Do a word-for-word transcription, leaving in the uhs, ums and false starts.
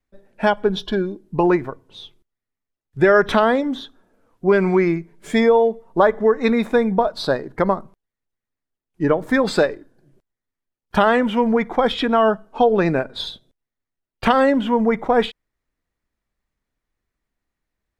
happens to believers. There are times when we feel like we're anything but saved. Come on. You don't feel saved. Times when we question our holiness. Times when we question